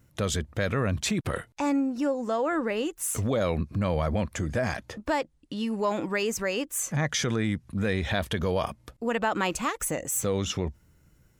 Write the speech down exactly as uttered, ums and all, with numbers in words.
does it better and cheaper. And you'll lower rates? Well, no, I won't do that. But you won't raise rates? Actually, they have to go up. What about my taxes? Those will